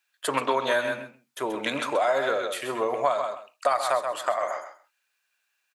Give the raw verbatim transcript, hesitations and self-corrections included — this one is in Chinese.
这么多年就领土挨着，其实文化大差不差。